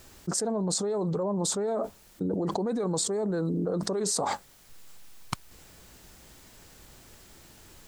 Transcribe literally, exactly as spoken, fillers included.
السينما المصريه والدراما المصريه والكوميديا المصريه للطريق الصح.